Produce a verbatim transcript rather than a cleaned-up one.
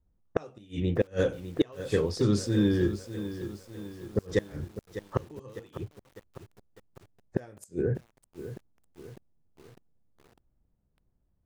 到底你的你的要求是不是是是怎么讲合不合理？这样子。